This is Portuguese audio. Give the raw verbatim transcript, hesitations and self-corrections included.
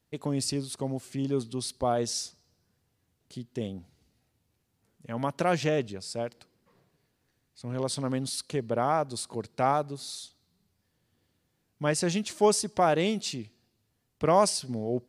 reconhecidos como filhos dos pais que têm. É uma tragédia, certo? São relacionamentos quebrados, cortados. Mas se a gente fosse parente próximo ou